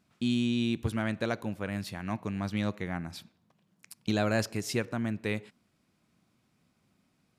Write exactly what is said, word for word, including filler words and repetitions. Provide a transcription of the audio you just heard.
Y pues me aventé a la conferencia, ¿no? Con más miedo que ganas. Y la verdad es que ciertamente